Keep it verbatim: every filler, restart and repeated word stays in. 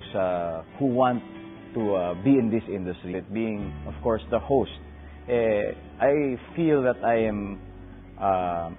uh, who want to uh, be in this industry. Being, of course, the host, eh, I feel that I am uh,